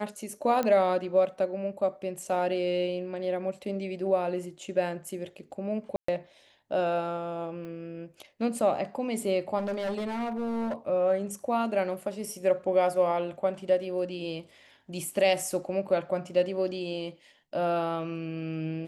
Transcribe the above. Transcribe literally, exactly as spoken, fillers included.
Farsi squadra ti porta comunque a pensare in maniera molto individuale se ci pensi, perché comunque, ehm, non so, è come se quando mi allenavo, eh, in squadra non facessi troppo caso al quantitativo di, di stress o comunque al quantitativo di, ehm,